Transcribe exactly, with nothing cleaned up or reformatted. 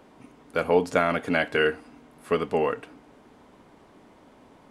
that holds down a connector for the board.